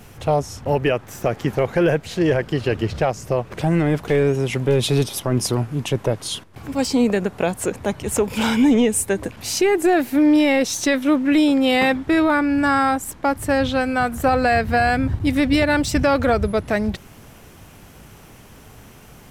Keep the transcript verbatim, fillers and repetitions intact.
czas. Obiad taki trochę lepszy, jakieś, jakieś ciasto. Plan na majówkę jest, żeby siedzieć w słońcu i czytać. Właśnie idę do pracy, takie są plany niestety. Siedzę w mieście, w Lublinie, byłam na spacerze nad zalewem i wybieram się do ogrodu botanicznego.